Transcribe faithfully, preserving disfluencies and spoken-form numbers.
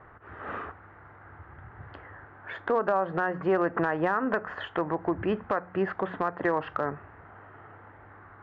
Что должна сделать на Яндекс, чтобы купить подписку Смотрешка?